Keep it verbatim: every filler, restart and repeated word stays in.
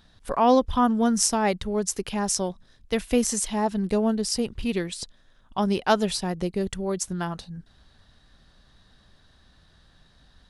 for all upon one side towards the castle their faces have and go unto Saint Peter's, on the other side they go towards the mountain.